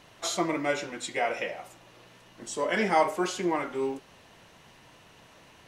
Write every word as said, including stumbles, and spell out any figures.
some of the measurements you got to have. And so anyhow, the first thing you want to do